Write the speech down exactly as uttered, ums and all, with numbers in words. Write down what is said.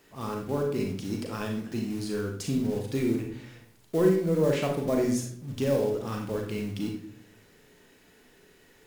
on BoardGameGeek. I'm the user Teen Wolf Dude. Or you can go to our Shuffle Buddies guild on BoardGameGeek.